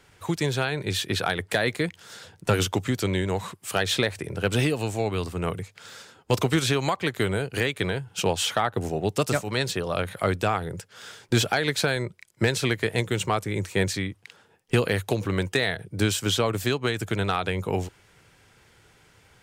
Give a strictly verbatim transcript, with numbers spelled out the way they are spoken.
goed in zijn, is, is eigenlijk kijken. Daar is een computer nu nog vrij slecht in. Daar hebben ze heel veel voorbeelden voor nodig. Wat computers heel makkelijk kunnen, rekenen, zoals schaken bijvoorbeeld, dat is ja. voor mensen heel erg uitdagend. Dus eigenlijk zijn menselijke en kunstmatige intelligentie heel erg complementair. Dus we zouden veel beter kunnen nadenken over